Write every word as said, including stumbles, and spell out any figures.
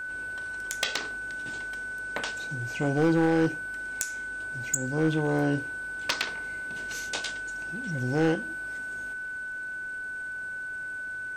So we throw those away, we throw those away, get rid of that.